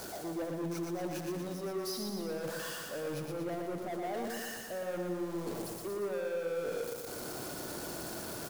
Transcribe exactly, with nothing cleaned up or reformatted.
Je regardais le journal, je le lisais aussi, mais euh, euh, je regardais pas mal. Euh, et euh,